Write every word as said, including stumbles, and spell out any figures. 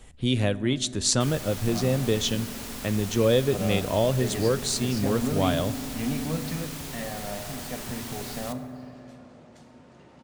He had reached the summit of his ambition, and the joy of it but, uh, made all his work seem worthwhile. Really unique look to it, and I think it's got a pretty cool sound.